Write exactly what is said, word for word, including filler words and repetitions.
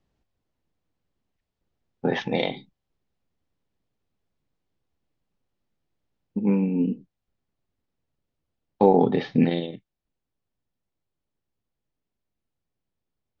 そうですね。うん、そうですね。